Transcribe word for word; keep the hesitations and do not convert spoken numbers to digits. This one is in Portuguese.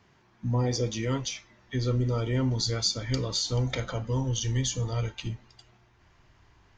Mais adiante, examinaremos essa relação que acabamos de mencionar aqui.